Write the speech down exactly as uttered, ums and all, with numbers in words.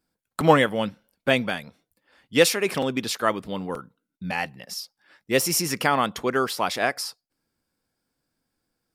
Good morning, everyone. Bang, bang. Yesterday can only be described with one word: madness. The S E C's account on Twitter slash X